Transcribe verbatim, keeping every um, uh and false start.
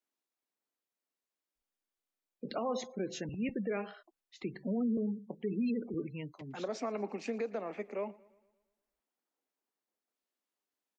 Het alles zijn hierbedrag stiet onjoen op de hierovereenkomst. أنا بسمع لأم كلثوم جدا على فكرة.